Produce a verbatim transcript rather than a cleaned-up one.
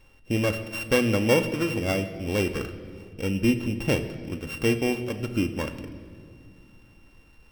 He must spend the most of his life in labor, and be content with the staples of the food market.